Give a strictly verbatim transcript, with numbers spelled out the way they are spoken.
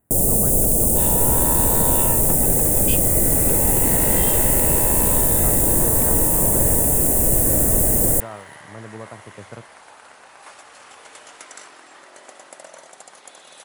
Подобається, що в мене була тактика